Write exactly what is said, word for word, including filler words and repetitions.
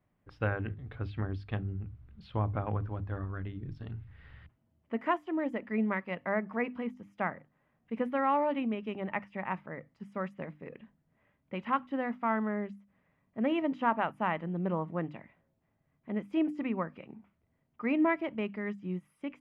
that customers can swap out with what they're already using? The customers at Green Market are a great place to start because they're already making an extra effort to source their food. They talk to their farmers, and they even shop outside in the middle of winter. And it seems to be working. Green Market bakers use sixty